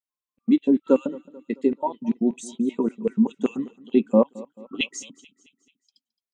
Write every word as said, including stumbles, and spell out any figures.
Middleton était membre du groupe signé au label Motown Records, Brick City.